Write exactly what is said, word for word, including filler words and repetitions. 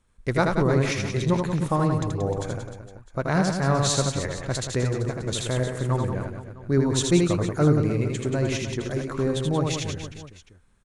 Evaporation is not confined to water, but as our subject has to deal with atmospheric phenomena, we will speak of it only in its relation to aqueous moisture.